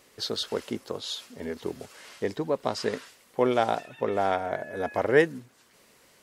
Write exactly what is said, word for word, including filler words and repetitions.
esos huequitos en el tubo. El tubo pasa por la, por la, la pared